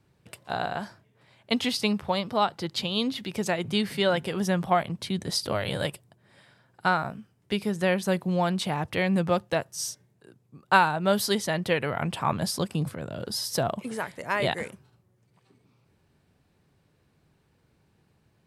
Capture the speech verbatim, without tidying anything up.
uh, interesting point plot to change, because I do feel like it was important to the story. Like, um, because there's like one chapter in the book that's uh, mostly centered around Thomas looking for those. So exactly, I yeah. agree.